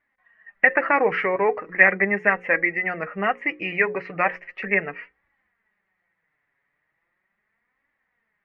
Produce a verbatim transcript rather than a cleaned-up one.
Это хороший урок для Организации Объединенных Наций и ее государств-членов.